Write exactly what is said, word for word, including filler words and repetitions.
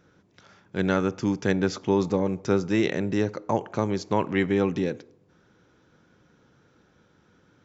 Another two tenders closed on Thursday and their outcome is not revealed yet.